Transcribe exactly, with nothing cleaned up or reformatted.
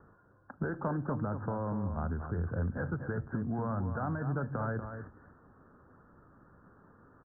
Willkommen zur Plattform Radio Free F M. Es ist sechzehn Uhr und damit wieder Zeit